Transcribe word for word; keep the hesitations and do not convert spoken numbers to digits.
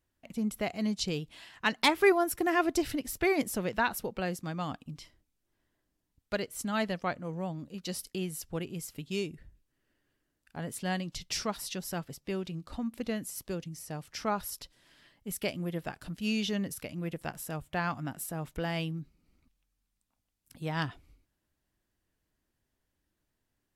into their energy, and everyone's going to have a different experience of it. That's what blows my mind. But it's neither right nor wrong. It just is what it is for you. And it's learning to trust yourself. It's building confidence. It's building self-trust. It's getting rid of that confusion. It's getting rid of that self-doubt and that self-blame. Yeah.